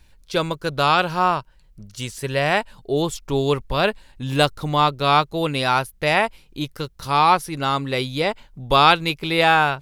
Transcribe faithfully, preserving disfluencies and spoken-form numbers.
चमकदार हा जिसलै ओह् स्टोर पर लक्खमां गाह्क होने आस्तै इक खास इनाम लेइयै बाह्‌र निकलेआ।